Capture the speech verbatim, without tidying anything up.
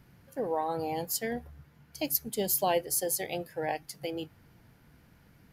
the wrong answer. It takes them to a slide that says they're incorrect. They need